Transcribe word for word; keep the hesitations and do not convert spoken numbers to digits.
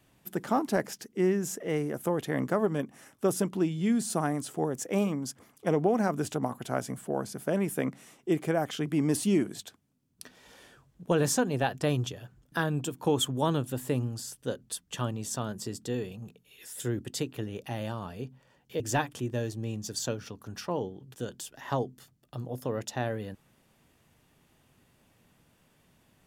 If the context is an authoritarian government, they'll simply use science for its aims, and it won't have this democratizing force. If anything, it could actually be misused. Well, there's certainly that danger. And, of course, one of the things that Chinese science is doing through particularly A I, exactly those means of social control that help um, authoritarian